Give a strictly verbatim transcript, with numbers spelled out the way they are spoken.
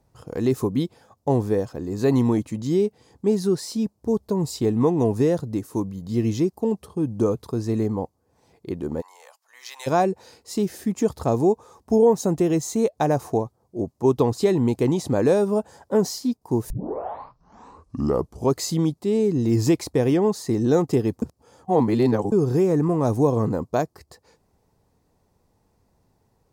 les phobies envers les animaux étudiés, mais aussi potentiellement envers des phobies dirigées contre d'autres éléments. Et de manière plus générale, ces futurs travaux pourront s'intéresser à la fois aux potentiels mécanismes à l'œuvre ainsi qu'aux la proximité, les expériences et l'intérêt en Mélénaro peut réellement avoir un impact